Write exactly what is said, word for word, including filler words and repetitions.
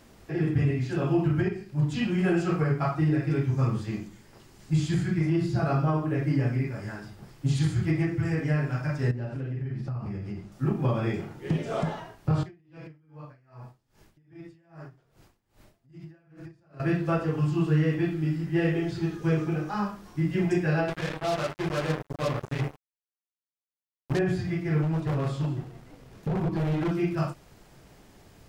Les bénédictions dans votre pays, vous tirez le lien sur le parti de laquelle vous avez. Il suffit que vous ayez ça là-bas ou laquelle il y a des caillasses. Il suffit que vous ayez plein de gens dans la carte et il y a plein de gens qui sont en réalité. L'eau va aller. Parce que les gens qui veulent voir caillasses, ils veulent dire, ils veulent battre les ressources, ils veulent me dire bien, même si vous pouvez le ah, ils disent, vous êtes là, vous êtes là, même si quelqu'un remonte à la source, vous pouvez le dire,